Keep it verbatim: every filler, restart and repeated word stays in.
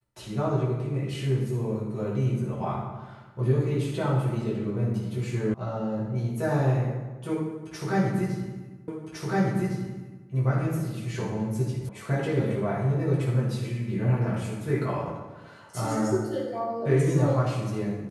提到的这个冰美式做个例子的话，我觉得可以是这样去理解这个问题，就是呃你在就除开你自己，除开你自己，你完全自己去手工自己，除开这个之外，因为那个成本其实理论上讲是最高的，其实是最高的，对，因为你要花时间。